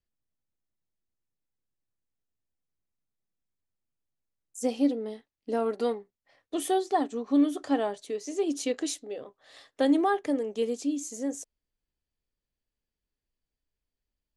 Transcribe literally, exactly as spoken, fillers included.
Zehir mi? Lordum. Bu sözler ruhunuzu karartıyor. Size hiç yakışmıyor. Danimarka'nın geleceği sizin